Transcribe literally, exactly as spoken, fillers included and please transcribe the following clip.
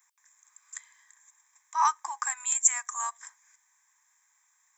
пако камеди клаб